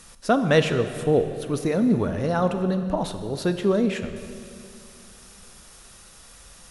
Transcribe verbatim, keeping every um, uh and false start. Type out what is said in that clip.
Some measure of force was the only way out of an impossible situation.